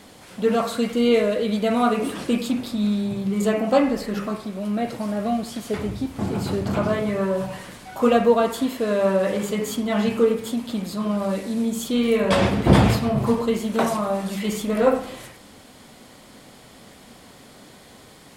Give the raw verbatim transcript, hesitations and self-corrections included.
de leur souhaiter, euh, évidemment, avec toute l'équipe qui les accompagne, parce que je crois qu'ils vont mettre en avant aussi cette équipe et ce travail euh, collaboratif euh, et cette synergie collective qu'ils ont euh, initiée euh, depuis qu'ils sont coprésidents euh, du Festival Off.